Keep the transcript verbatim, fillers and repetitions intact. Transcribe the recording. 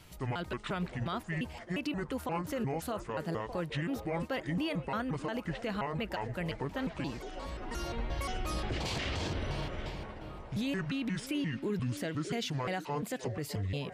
पर ट्रंप माफी नेटिव तूफान से सौफ अदलक और जेम्स बॉन्ड पर इंडियन पान मसाले के इश्तेहार में काम करने को तनकीद। ये बीबीसी उर्दू सर्विस है। शुमाइला खान से खबरें सुनिए।